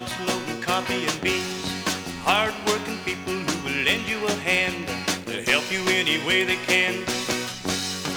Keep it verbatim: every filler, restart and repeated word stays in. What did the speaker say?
Loading coffee and beans, hard-working people who will lend you a hand. They'll help you any way they can.